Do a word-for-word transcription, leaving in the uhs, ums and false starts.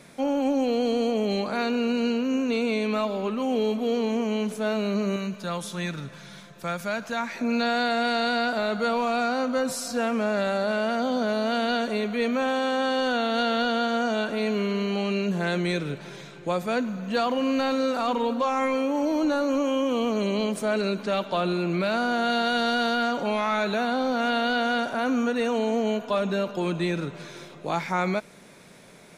أني مغلوب فانتصر ففتحنا أبواب السماء بماء منهمر وفجرنا الأرض عيونا فالتقى الماء على أمر قد قدر وحمل